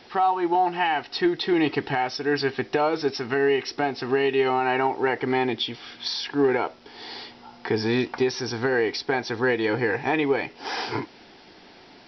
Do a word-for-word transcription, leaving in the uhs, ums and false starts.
Probably won't have two tuning capacitors. If it does, it's a very expensive radio, and I don't recommend that you f screw it up, because this is a very expensive radio here. Anyway.